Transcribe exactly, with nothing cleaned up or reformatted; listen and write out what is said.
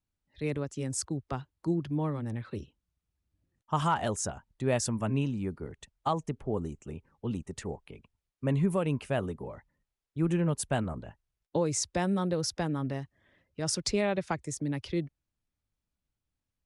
Redo att ge en skopa god morgonenergi. Haha Elsa, du är som vaniljyoghurt, alltid pålitlig och lite tråkig. Men hur var din kväll igår? Gjorde du något spännande? Oj, spännande och spännande. Jag sorterade faktiskt mina krydd.